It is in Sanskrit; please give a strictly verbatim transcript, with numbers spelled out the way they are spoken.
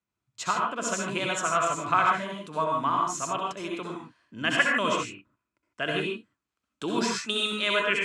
छात्रसङ्घेन सह सम्भाषणे त्वं मां समर्थयितुं न शक्नोषि तर्हि तूष्णीम् एव तिष्ठ।